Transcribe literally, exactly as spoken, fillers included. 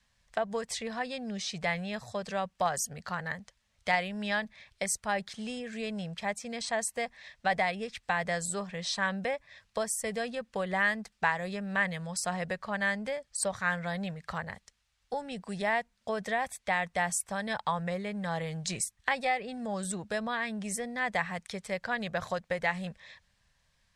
و بطری‌های نوشیدنی خود را باز می‌کنند. در این میان اسپایک لی روی نیمکتی نشسته و در یک بعد از ظهر شنبه با صدای بلند برای من مصاحبه کننده سخنرانی می‌کند. او میگوید قدرت در دستان عامل نارنجی است. اگر این موضوع به ما انگیزه ندهد که تکانی به خود بدهیم